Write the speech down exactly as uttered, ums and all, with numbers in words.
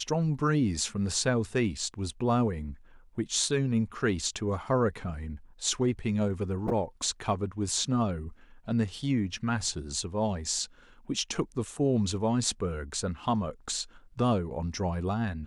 strong breeze from the southeast was blowing, which soon increased to a hurricane, sweeping over the rocks covered with snow and the huge masses of ice, which took the forms of icebergs and hummocks, though on dry land.